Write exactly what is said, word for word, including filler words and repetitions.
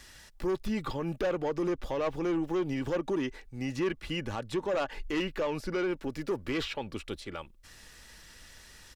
প্রতি ঘন্টার বদলে ফলাফলের উপরে নির্ভর করে নিজের ফি ধার্য করা এই কাউন্সিলরের প্রতি তো বেশ সন্তুষ্ট ছিলাম।